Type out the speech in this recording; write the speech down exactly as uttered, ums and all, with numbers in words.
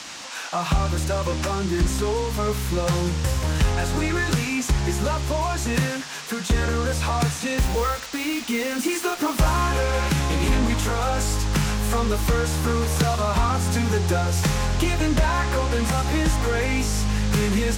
A harvest of abundance overflow. As we release, His love pours in. Through generous hearts His work begins. He's the provider, in Him we trust. From the first fruits of our hearts to the dust, giving back opens up His grace. In His